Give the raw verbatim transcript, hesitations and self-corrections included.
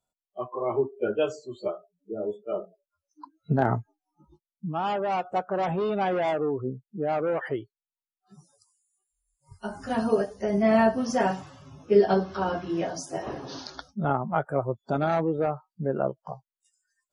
अकराह तजस्सुसा या उस्ताद। नाम माज़ा तकरहीना या रूही या रूही। अकरह التنابز بالألقاب يا أستاذ। نعم أكره التنابز بالألقاب।